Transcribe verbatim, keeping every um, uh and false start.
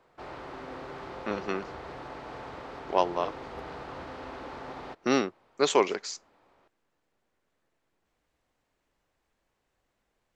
Hı hı. Vallahi. Hı. Ne soracaksın?